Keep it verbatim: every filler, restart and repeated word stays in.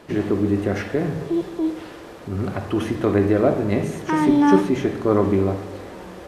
Že to bude ťažké? A tu si to vedela dnes? Čo si, čo si všetko robila?